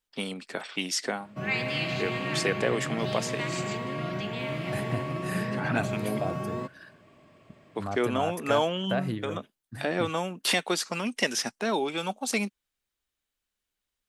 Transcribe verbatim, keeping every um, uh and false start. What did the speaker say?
Química, física, eu não sei até hoje como eu passei. Cara, muito. Porque eu não, não, tá eu não, é, eu não tinha coisa que eu não entendo, assim, até hoje eu não consigo entender.